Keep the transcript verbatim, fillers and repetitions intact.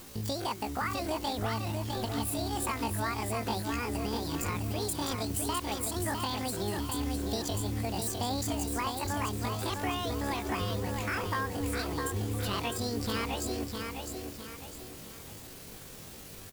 Teed up the Guadalupe River. The casitas on the Guadalupe condominiums are freestanding, separate, single-family units. Features include a spacious, flexible, and contemporary floor plan with high vaulted ceilings, travertine counters,